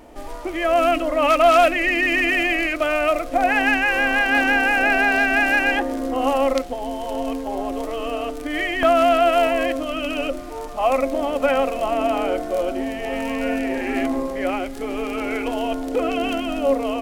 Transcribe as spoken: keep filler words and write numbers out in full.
Viendra la liberté, par contre fiette, partant vers l'inconnu, bien que l'on te